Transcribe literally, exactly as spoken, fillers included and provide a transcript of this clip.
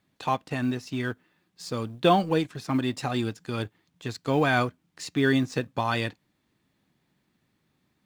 top ten this year. So don't wait for somebody to tell you it's good. Just go out, experience it, buy it.